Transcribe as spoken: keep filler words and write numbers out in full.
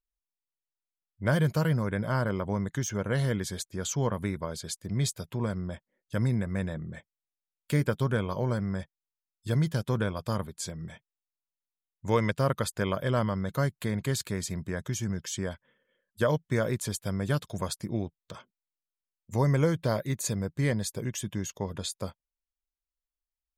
Näiden tarinoiden äärellä voimme kysyä rehellisesti ja suoraviivaisesti, mistä tulemme ja minne menemme, keitä todella olemme ja mitä todella tarvitsemme. Voimme tarkastella elämämme kaikkein keskeisimpiä kysymyksiä ja oppia itsestämme jatkuvasti uutta. Voimme löytää itsemme pienestä yksityiskohdasta